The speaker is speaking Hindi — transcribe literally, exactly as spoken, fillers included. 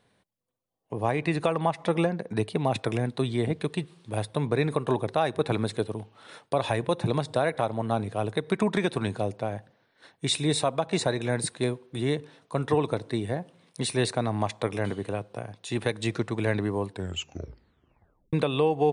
Why it is called master gland? देखिए मास्टर ग्लैंड तो ये है क्योंकि वास्तव में ब्रेन कंट्रोल करता है हाइपोथैलेमस के थ्रू, पर हाइपोथैलेमस डायरेक्ट हार्मोन ना निकाल के पिट्यूटरी के थ्रू निकालता है, इसलिए सब बाकी सारी ग्लैंड्स के ये कंट्रोल करती है, इसलिए इसका नाम मास्टर ग्लैंड भी कहलाता है। चीफ एग्जीक्यूटिव ग्लैंड भी बोलते हैं इसको। In the lobe of